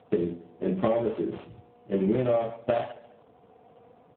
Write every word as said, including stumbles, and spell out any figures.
and promises and win our back